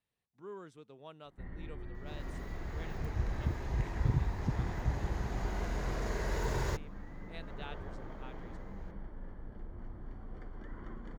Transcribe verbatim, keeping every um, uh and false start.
Brewers with a one nothing lead over the Reds. And the Dodgers and the Padres.